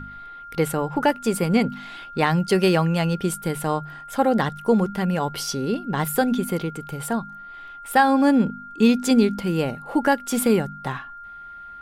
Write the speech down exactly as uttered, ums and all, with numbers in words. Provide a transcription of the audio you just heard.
그래서 후각지세는 양쪽의 역량이 비슷해서 서로 낮고 못함이 없이 맞선 기세를 뜻해서 싸움은 일진일퇴의 후각지세였다.